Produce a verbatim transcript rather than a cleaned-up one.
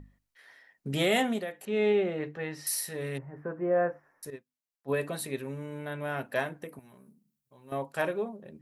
Bien, mira que pues eh, estos días eh, pude conseguir una nueva vacante, como un nuevo cargo.